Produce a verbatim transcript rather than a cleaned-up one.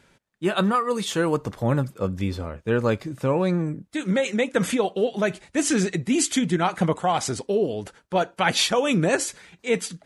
Yeah, I'm not really sure what the point of, of these are. They're like throwing... Dude, make, make them feel old. Like, this is... These two do not come across as old, but by showing this, it's